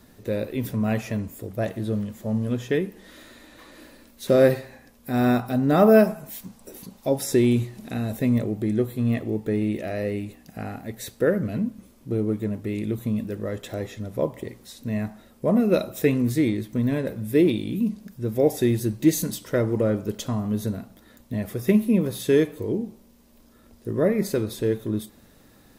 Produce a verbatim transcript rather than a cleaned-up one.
The information for that is on your formula sheet. So uh, another obviously uh, thing that we'll be looking at will be a uh, experiment where we're going to be looking at the rotation of objects. Now, one of the things is we know that V, the velocity, is the distance travelled over the time, isn't it? Now, if we're thinking of a circle, the radius of a circle is